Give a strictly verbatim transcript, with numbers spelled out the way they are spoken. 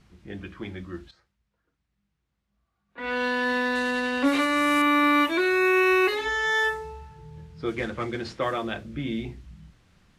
in between the groups. So again, if I'm going to start on that B,